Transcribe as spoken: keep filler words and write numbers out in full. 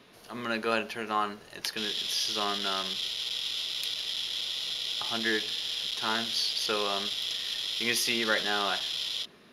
I'm gonna go ahead and turn it on. It's gonna. This is on um, one hundred times. So um, you can see right now I